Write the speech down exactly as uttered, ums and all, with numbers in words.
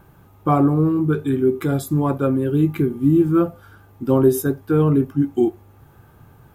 Palombe et le casse-noix d'Amérique vivent dans les secteurs les plus hauts.